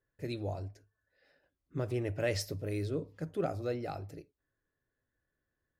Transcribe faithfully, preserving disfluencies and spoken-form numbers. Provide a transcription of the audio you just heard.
di Walt, ma viene presto preso, catturato dagli altri.